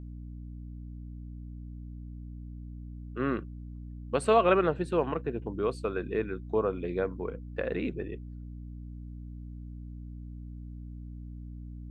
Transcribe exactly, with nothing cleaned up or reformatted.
امم بس هو غالبا في سوبر ماركت يكون بيوصل للايه للكرة اللي جنبه يعني. تقريبا يعني.